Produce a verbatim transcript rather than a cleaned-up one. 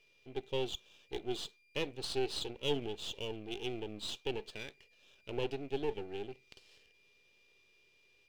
because it was emphasis and onus on the England spin attack, and they didn't deliver really.